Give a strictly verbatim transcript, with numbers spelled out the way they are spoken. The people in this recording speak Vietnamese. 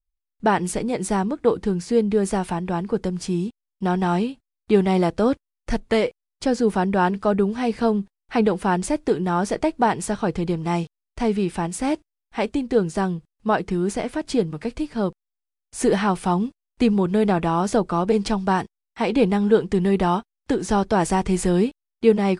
Bạn sẽ nhận ra mức độ thường xuyên đưa ra phán đoán của tâm trí. Nó nói, điều này là tốt, thật tệ. Cho dù phán đoán có đúng hay không, hành động phán xét tự nó sẽ tách bạn ra khỏi thời điểm này. Thay vì phán xét, hãy tin tưởng rằng mọi thứ sẽ phát triển một cách thích hợp. Sự hào phóng, tìm một nơi nào đó giàu có bên trong bạn. Hãy để năng lượng từ nơi đó tự do tỏa ra thế giới. Điều này